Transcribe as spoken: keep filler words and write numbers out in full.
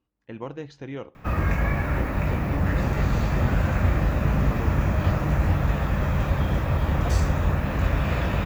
El borde exterior